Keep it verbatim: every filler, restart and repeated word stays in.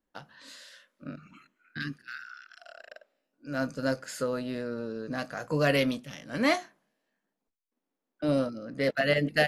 うん、なんか、なんとなくそういう、なんか憧れみたいなね。うん。で、バレンタイ